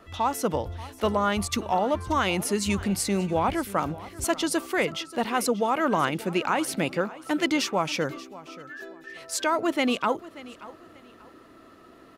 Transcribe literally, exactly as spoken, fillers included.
possible. The lines to all appliances you consume water from, such as a fridge that has a water line for the ice maker and the dishwasher. Start with any out